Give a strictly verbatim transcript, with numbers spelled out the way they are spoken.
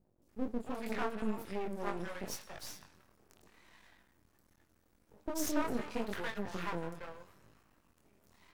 Moving in various steps. Start with incredible habit though.